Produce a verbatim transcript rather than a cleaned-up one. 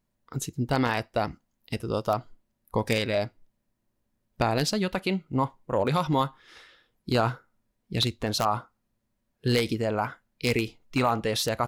sitten tämä, että, että tuota, kokeilee päällensä jotakin, no roolihahmoa, ja, ja sitten saa leikitellä eri tilanteissa ja